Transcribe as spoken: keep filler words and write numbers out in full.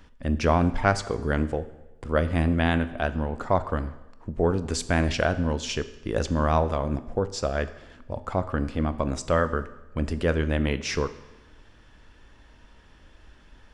and John Pascoe Grenville, the right-hand man of Admiral Cochrane, who boarded the Spanish admiral's ship, the Esmeralda, on the port side, while Cochrane came up on the starboard. When together they made short